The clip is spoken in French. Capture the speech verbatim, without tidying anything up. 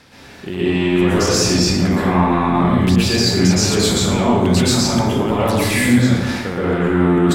Et voilà, c'est donc un, une pièce, une installation sonore de deux cent cinquante dollars diffuse. Euh,